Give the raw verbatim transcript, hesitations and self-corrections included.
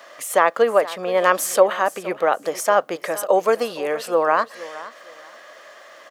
Exactly what exactly you mean, and I'm so happy you brought this up because over the years, Laura,